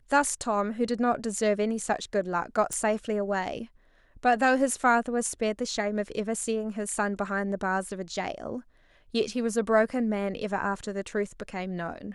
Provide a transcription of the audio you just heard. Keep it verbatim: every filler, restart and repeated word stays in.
Thus Tom, who did not deserve any such good luck, got safely away. But though his father was spared the shame of ever seeing his son behind the bars of a jail, yet he was a broken man ever after the truth became known.